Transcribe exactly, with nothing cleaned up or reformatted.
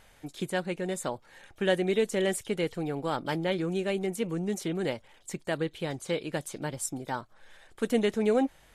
기자회견에서 블라디미르 젤렌스키 대통령과 만날 용의가 있는지 묻는 질문에 즉답을 피한 채 이같이 말했습니다. 푸틴 대통령은